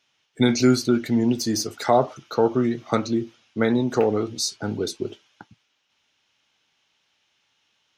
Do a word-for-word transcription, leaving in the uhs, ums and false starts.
It includes the communities of Carp, Corkery, Huntly, Manion Corners and Westwood.